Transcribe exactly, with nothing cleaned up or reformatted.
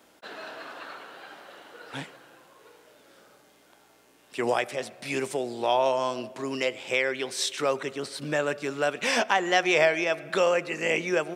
Right? If your wife has beautiful, long, brunette hair, you'll stroke it, you'll smell it, you'll love it. I love your hair, you have gorgeous hair, you have